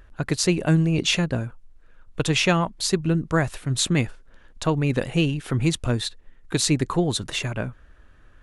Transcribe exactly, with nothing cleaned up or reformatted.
I could see only its shadow, but a sharp, sibilant breath from Smith told me that he, from his post, could see the cause of the shadow.